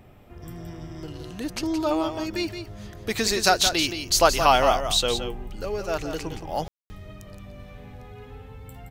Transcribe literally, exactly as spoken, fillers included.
Mm, a little lower, maybe? Because it's actually slightly higher up, so lower that a little more.